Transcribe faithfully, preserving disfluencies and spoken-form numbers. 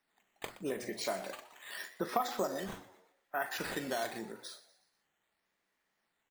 Let's get started. The first one is accepting the attributes.